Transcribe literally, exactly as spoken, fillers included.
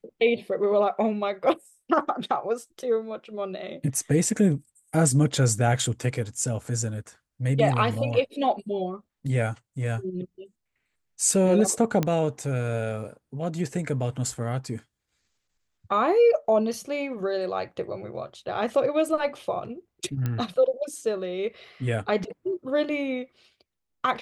paid for it, we were like, oh my god, that was too much money. It's basically as much as the actual ticket itself, isn't it? Maybe yeah, I think more. If not more. Yeah, yeah. Mm-hmm. So yeah. Let's talk about uh, what do you think about Nosferatu? I honestly really liked it when we watched it. I thought it was like fun. Mm. I thought it was silly. Yeah. I didn't really.